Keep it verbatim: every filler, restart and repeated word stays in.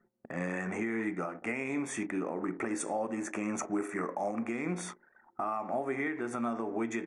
And here you got games. You could replace all these games with your own games. Um, over here, there's another widget